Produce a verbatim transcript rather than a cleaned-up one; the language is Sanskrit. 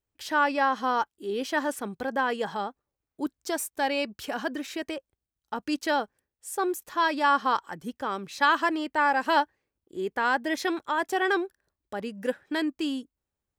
शिक्षायाः एषः सम्प्रदायः उच्चस्तरेभ्यः दृश्यते, अपि च संस्थायाः अधिकांशाः नेतारः एतादृशम् आचरणं परिगृह्णन्ति।